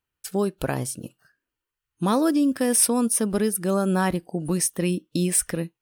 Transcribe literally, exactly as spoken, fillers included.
свой праздник. Молоденькое солнце брызгало на реку быстрые искры,